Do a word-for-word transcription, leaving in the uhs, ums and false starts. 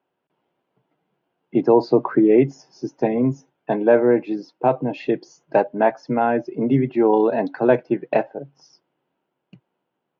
It also creates, sustains, and leverages partnerships that maximize individual and collective efforts.